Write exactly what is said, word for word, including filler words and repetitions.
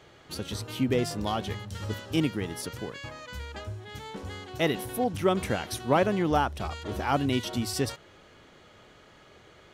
such as Cubase and Logic with integrated support. Edit full drum tracks right on your laptop without an H D system.